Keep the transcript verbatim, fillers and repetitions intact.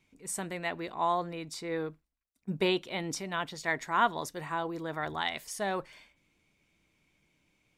is something that we all need to bake into not just our travels, but how we live our life. So